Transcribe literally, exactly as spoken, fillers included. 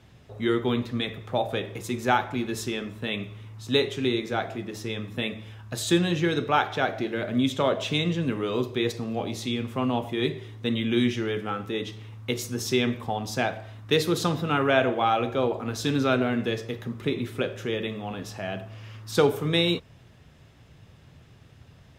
you're going to make a profit. It's exactly the same thing. It's literally exactly the same thing. As soon as you're the blackjack dealer and you start changing the rules based on what you see in front of you, then you lose your advantage. It's the same concept. This was something I read a while ago, and as soon as I learned this, it completely flipped trading on its head. So for me,